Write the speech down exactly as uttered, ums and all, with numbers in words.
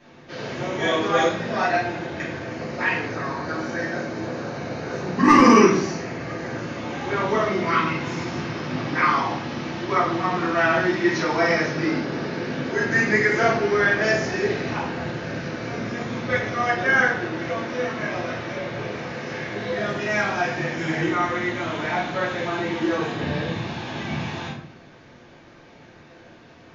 Bruce! We don't wear Muhammad's. No. You wear Muhammad around here, you get your ass beat. We beat niggas up for wearing that shit. Disrespect our character. We don't get around like that. We don't get out like that, man. You already know. Happy birthday, my nigga Joe, man.